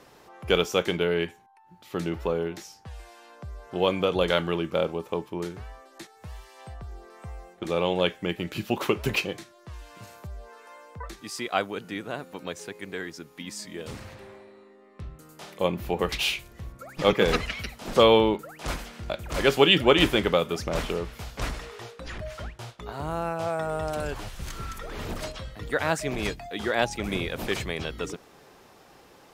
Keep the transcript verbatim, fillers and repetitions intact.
get a secondary for new players. One that like I'm really bad with, hopefully. Because I don't like making people quit the game. You see, I would do that, but my secondary is a B C M. Unforge. Okay, so I, I guess what do you what do you think about this matchup? Uh, you're asking me. You're asking me a fish main that doesn't.